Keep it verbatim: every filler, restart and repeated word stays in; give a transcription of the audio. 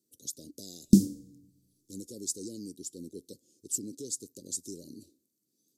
oikeastaan päähän. Ja ne kävi sitä jännitystä, niin kuin, että, että sun on kestettävä se tilanne.